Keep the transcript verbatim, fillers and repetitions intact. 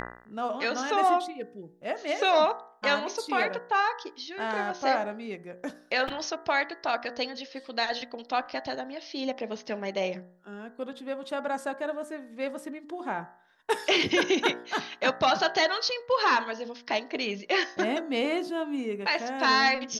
Não, eu não sou. É desse tipo. É mesmo? Sou. Ah, eu não mentira. suporto toque. Juro ah, pra você. Para, amiga. Eu não suporto toque. Eu tenho dificuldade com toque até da minha filha, pra você ter uma ideia. Ah, quando eu te ver, eu vou te abraçar. Eu quero você ver você me empurrar. Eu posso até não te empurrar, mas eu vou ficar em crise. É mesmo, amiga? Faz Caramba. parte.